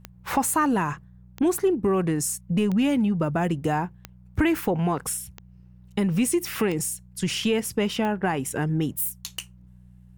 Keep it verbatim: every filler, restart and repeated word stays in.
For Salah, Muslim brothers, they wear new Baba Riga, pray for mosques, and visit friends to share special rice and meats.